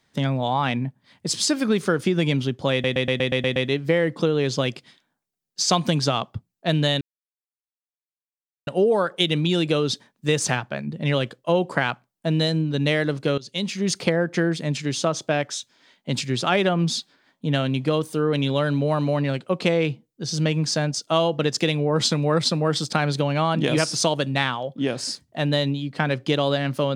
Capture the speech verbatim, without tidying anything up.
thing along the line. It's specifically for a few of the games we played. It, it, it, it, it, it very clearly is like something's up, and then, or it immediately goes, this happened, and you're like, oh crap. And then the narrative goes, introduce characters, introduce suspects, introduce items, you know, and you go through and you learn more and more, and you're like, okay, this is making sense. Oh, but it's getting worse and worse and worse as time is going on. Yes. You have to solve it now. Yes. And then you kind of get all that info,